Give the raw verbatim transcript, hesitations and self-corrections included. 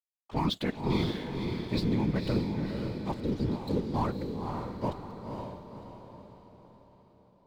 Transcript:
Constant is new metal of the part of